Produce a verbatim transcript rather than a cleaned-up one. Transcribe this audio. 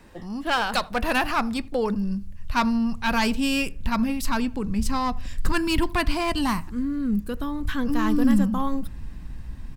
กับวัฒนธรรมญี่ปุ่นทำอะไรที่ทำให้ชาวญี่ปุ่นไม่ชอบคือมันมีทุกประเทศแหละอืมก็ต้องทางการก็น่าจะต้อง